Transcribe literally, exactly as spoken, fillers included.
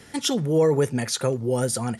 potential war with Mexico was on